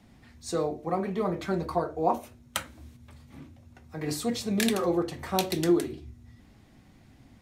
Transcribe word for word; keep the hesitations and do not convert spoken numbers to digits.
So what I'm going to do, I'm going to turn the cart off. I'm going to switch the meter over to continuity.